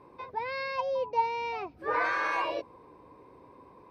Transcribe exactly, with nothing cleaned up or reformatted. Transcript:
Friday. Friday.